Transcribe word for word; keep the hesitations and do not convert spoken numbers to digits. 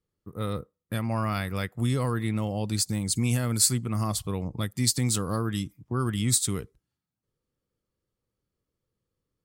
uh, M R I. Like, we already know all these things. Me having to sleep in the hospital, like, these things are already, we're already used to it.